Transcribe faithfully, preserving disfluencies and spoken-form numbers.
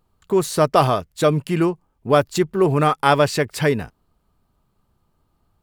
को सतह चम्किलो वा चिप्लो हुन आवश्यक छैन।